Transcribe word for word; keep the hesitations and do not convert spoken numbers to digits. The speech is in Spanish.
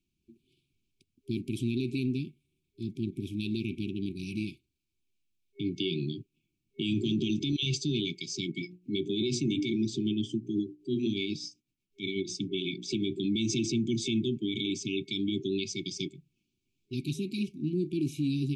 ¿Por personal de tienda o por personal de reparto de mercadería? Entiendo. Y en cuanto al tema esto de la casaca, ¿me podrías indicar más o menos un poco cómo es para ver si me, si me convence al cien por ciento poder realizar el cambio con esa casaca? La casaca es muy parecida